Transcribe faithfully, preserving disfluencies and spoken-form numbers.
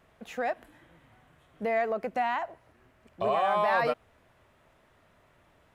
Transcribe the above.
trip. There, look at that. We oh, got our value.